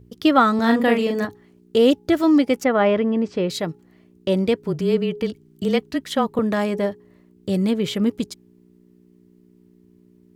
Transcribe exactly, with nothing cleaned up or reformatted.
ക്ക് വാങ്ങാൻ കഴിയുന്ന ഏറ്റവും മികച്ച വയറിംഗിന് ശേഷം എൻറെ പുതിയ വീട്ടിൽ ഇലക്ട്രിക് ഷോക്ക് ഉണ്ടായത് എന്നെ വിഷമിപ്പിച്ചു.